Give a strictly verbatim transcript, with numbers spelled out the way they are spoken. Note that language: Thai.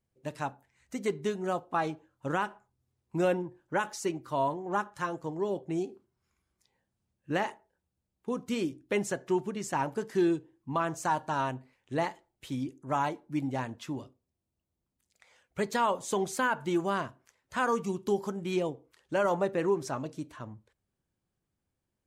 นะครับที่จะดึงเราไปรักเงินรักสิ่งของรักทางของโลกนี้และผู้ที่เป็นศัตรูผู้ที่สามก็คือมารซาตานและผีร้ายวิญญาณชั่วพระเจ้าทรงทราบดีว่าถ้าเราอยู่ตัวคนเดียวแล้วเราไม่ไปร่วมสามัคคีธรรม